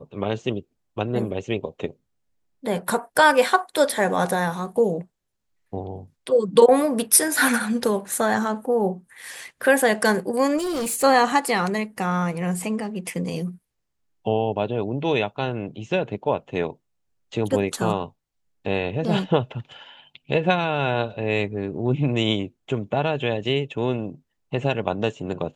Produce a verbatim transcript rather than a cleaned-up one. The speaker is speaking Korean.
어떤 말씀이, 네, 맞는 말씀인 것 같아요. 네, 각각의 합도 잘 맞아야 하고, 어, 또 너무 미친 사람도 없어야 하고, 그래서 약간 운이 있어야 하지 않을까, 이런 생각이 드네요. 어, 맞아요. 운도 약간 있어야 될 것 같아요. 지금 그쵸? 보니까, 예, 회사, 네, 회사의 그 운이 좀 따라줘야지 좋은 회사를 만날 수 있는 것